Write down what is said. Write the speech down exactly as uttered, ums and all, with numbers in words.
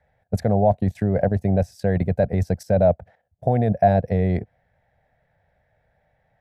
that's going to walk you through everything necessary to get that A S I C set up, pointed at a